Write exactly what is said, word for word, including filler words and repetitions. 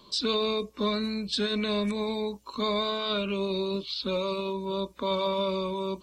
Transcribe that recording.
सपंच नमोकारो सवपाव